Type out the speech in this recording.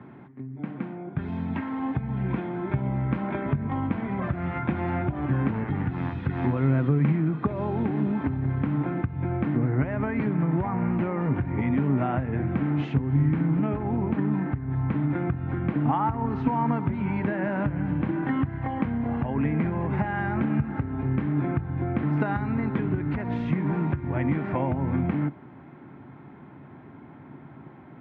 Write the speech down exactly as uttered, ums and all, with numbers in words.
Wherever you go, wherever you wander in your life, so you know I always wanna be there, holding your hand, standing to catch you when you fall.